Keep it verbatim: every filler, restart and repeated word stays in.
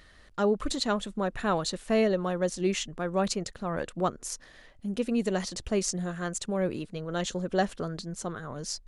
I will put it out of my power to fail in my resolution by writing to Clara at once, and giving you the letter to place in her hands tomorrow evening when I shall have left London some hours.